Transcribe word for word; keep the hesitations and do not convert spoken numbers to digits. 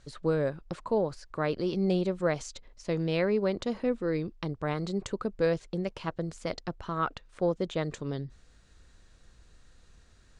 were, of course, greatly in need of rest, so Mary went to her room and Brandon took a berth in the cabin set apart for the gentlemen.